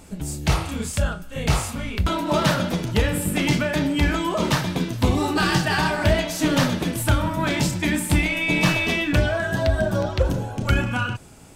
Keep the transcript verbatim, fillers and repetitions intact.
Do something sweet. Yes, even you pull my direction. Some wish to see love without